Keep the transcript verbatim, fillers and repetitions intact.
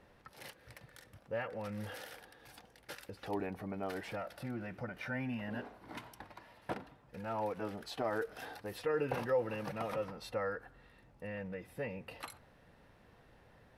That one is towed in from another shop too. They put a tranny in it, and now it doesn't start. They started and drove it in, but now it doesn't start. And they think